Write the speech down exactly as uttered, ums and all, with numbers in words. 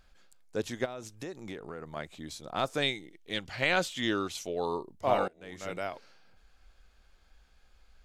that you guys didn't get rid of Mike Houston. I think in past years for Pirate oh, Nation, no doubt.